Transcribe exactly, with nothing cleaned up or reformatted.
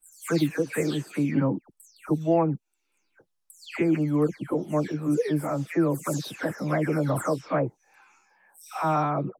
Freddie said famously, you know, the one game in Europe you don't want is, is on field when it's the second leg and then knockout fight. Um,